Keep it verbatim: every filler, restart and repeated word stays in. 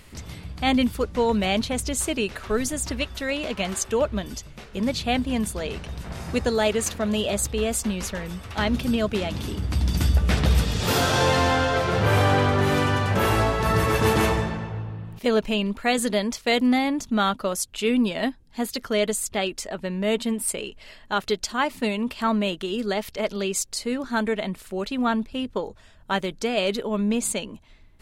And in football, Manchester City cruises to victory against Dortmund in the Champions League. With the latest from the S B S Newsroom, I'm Camille Bianchi. Philippine President Ferdinand Marcos Junior has declared a state of emergency after Typhoon Kalmegi left at least two hundred forty-one people either dead or missing.